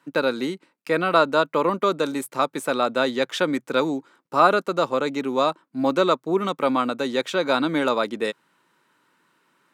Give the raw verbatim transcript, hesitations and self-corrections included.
ಎಂಟರಲ್ಲಿ ಕೆನಡಾದ ಟೊರೊಂಟೊದಲ್ಲಿ ಸ್ಥಾಪಿಸಲಾದ ಯಕ್ಷಮಿತ್ರವು ಭಾರತದ ಹೊರಗಿರುವ ಮೊದಲ ಪೂರ್ಣ ಪ್ರಮಾಣದ ಯಕ್ಷಗಾನ ಮೇಳವಾಗಿದೆ.